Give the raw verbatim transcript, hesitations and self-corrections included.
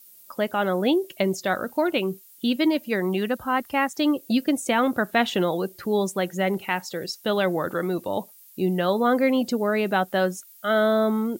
Click on a link and start recording. Even if you're new to podcasting, you can sound professional with tools like Zencastr's filler word removal. You no longer need to worry about those, um,